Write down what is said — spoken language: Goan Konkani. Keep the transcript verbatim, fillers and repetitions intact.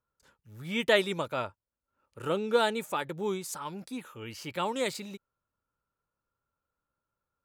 वीट आयली म्हाका. रंग आनी फाटभूंय सामकी हळशिकावणी आशिल्ली.